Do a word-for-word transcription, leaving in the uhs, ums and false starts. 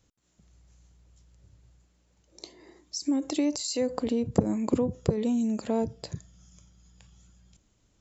смотреть все клипы группы ленинград